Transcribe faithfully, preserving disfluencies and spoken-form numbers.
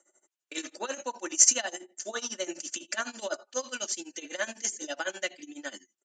El cuerpo policial fue identificando a todos los integrantes de la banda criminal.